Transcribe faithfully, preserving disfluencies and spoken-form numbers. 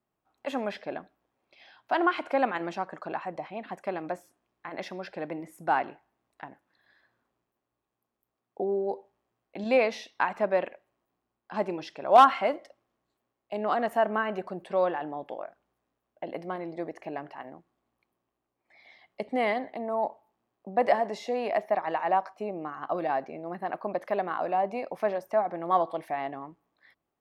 إيش المشكلة؟ فأنا ما حتكلم عن مشاكل كل أحد دحين، حتكلم بس عن إيش المشكلة بالنسبة لي أنا، وليش أعتبر هذه مشكلة. واحد، إنه أنا صار ما عندي كنترول على الموضوع، الإدمان اللي دوبي تكلمت عنه. اثنين، إنه بدأ هذا الشيء يأثر على علاقتي مع أولادي، إنه مثلا أكون بتكلم مع أولادي وفجأة استوعب إنه ما بطل في عينهم،